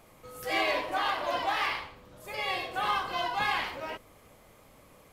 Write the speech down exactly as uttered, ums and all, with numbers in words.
Stand Taco back! Stand Taco back!